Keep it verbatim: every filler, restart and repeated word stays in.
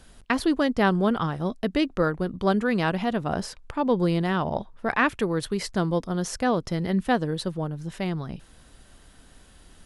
As we went down one aisle, a big bird went blundering out ahead of us, probably an owl, for afterwards we stumbled on a skeleton and feathers of one of the family.